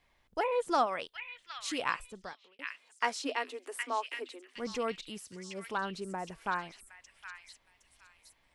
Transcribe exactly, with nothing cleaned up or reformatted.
Where is Laurie? She asked abruptly, as she entered the small kitchen where George Eastman was lounging by the fire.